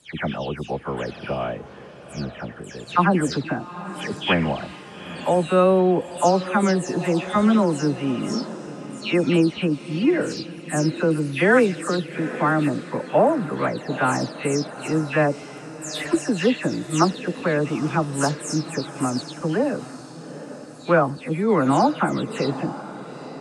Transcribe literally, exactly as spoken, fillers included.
become eligible for right to die in this country. one hundred percent. Explain why. Although Alzheimer's is a terminal disease, it may take years. And so the very first requirement for all of the right to die states is that two physicians must declare that you have less than six months to live. Well, if you were an Alzheimer's patient,